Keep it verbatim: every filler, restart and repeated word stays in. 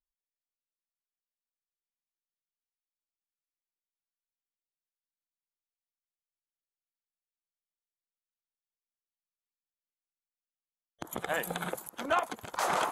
Hey, do not